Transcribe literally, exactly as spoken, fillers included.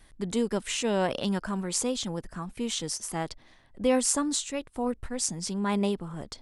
The Duke of Shi, in a conversation with Confucius, said, "There are some straightforward persons in my neighborhood.